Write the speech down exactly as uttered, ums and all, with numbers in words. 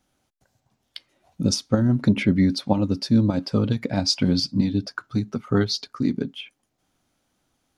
The sperm contributes one of the two mitotic esters needed to complete the first cleavage.